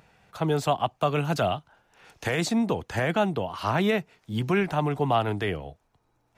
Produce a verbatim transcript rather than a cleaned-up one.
하면서 압박을 하자 대신도 대간도 아예 입을 다물고 마는데요.